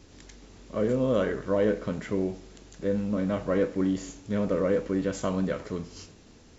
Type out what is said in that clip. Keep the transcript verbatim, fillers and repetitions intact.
or you know like riot control then not enough riot police then all the riot police just summon their clone